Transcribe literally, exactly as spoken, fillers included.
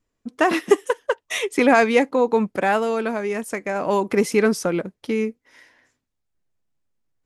Si los habías como comprado o los habías sacado o crecieron solos. ¿Qué?